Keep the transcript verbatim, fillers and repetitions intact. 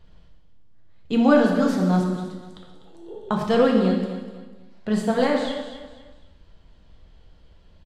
И мой разбился насмерть, а второй нет. Представляешь?